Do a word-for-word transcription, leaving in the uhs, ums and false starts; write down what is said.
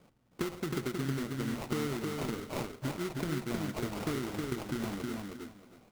This is the beginning of the third, the eastern branch of third,